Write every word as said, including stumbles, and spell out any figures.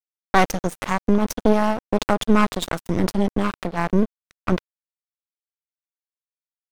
Weiteres Kartenmaterial wird automatisch aus dem Internet nachgeladen